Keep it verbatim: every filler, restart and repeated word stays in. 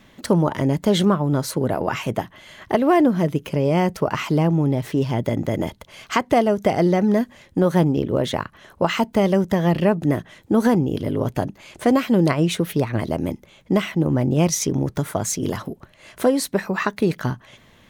أنتم وأنا تجمعنا صورة واحدة، ألوانها ذكريات وأحلامنا فيها دندنات. حتى لو تألمنا نغني الوجع، وحتى لو تغربنا نغني للوطن، فنحن نعيش في عالم نحن من يرسم تفاصيله، فيصبح حقيقة